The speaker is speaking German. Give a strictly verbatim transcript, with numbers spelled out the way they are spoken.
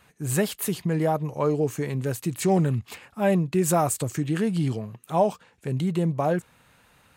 sechzig Milliarden Euro für Investitionen. Ein Desaster für die Regierung, auch wenn die den Ball